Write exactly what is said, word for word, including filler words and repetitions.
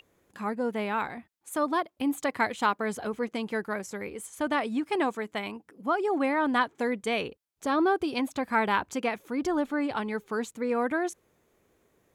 Cargo they are. So let Instacart shoppers overthink your groceries so that you can overthink what you'll wear on that third date. Download the Instacart app to get free delivery on your first three orders